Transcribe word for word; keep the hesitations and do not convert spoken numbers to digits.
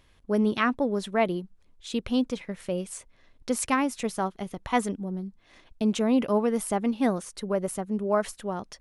When the apple was ready, she painted her face, disguised herself as a peasant woman, and journeyed over the seven hills to where the seven dwarfs dwelt.